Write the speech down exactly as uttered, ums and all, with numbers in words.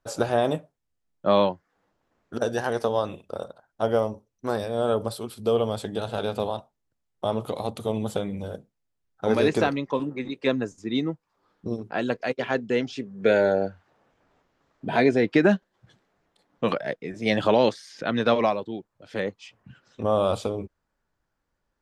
اسلحه يعني. اه. لا دي حاجه طبعا، آه، حاجه ما يعني انا لو مسؤول في الدوله ما اشجعش عليها طبعا. واعمل ق- احط قانون مثلا، آه، حاجه هم زي لسه كده. عاملين قانون جديد كده منزلينه. مم. قال لك اي حد يمشي ب... بحاجه زي كده، يعني خلاص امن دوله على طول ما فيهاش. ما عشان